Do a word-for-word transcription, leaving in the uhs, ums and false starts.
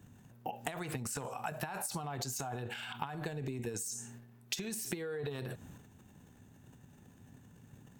everything. So that's when I decided I'm going to be this two-spirited